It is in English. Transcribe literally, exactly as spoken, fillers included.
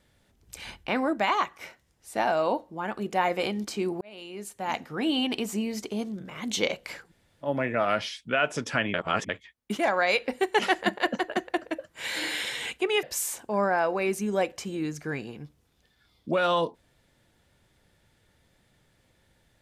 And we're back. So why don't we dive into ways that green is used in magic? Oh my gosh, that's a tiny topic. Yeah, right? Give me tips or uh, ways you like to use green. Well,